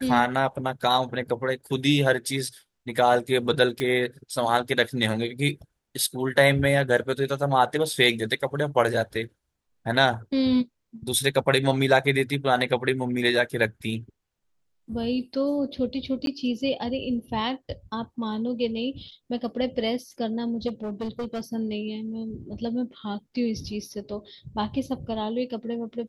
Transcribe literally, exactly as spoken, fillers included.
हम्म। खाना, अपना काम, अपने कपड़े खुद ही हर चीज निकाल के बदल के संभाल के रखने होंगे, क्योंकि स्कूल टाइम में या घर पे तो इतना, हम आते बस फेंक देते कपड़े और पड़ जाते, है ना। हम्म। दूसरे कपड़े मम्मी ला के देती, पुराने कपड़े मम्मी ले जाके रखती। वही तो, छोटी छोटी चीजें। अरे इनफैक्ट आप मानोगे नहीं, मैं कपड़े प्रेस करना मुझे बहुत बिल्कुल पसंद नहीं है। मैं मतलब मैं भागती हूँ इस चीज से। तो बाकी सब करा लो, ये कपड़े वपड़े